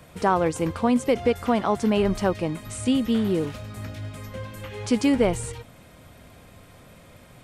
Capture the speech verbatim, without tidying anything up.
dollars in Coinsbit Bitcoin Ultimatum Token, C B U. To do this,